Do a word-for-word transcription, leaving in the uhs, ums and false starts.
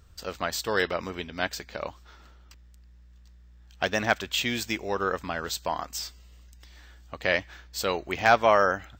of my story about moving to Mexico. I then have to choose the order of my response. Okay, so we have our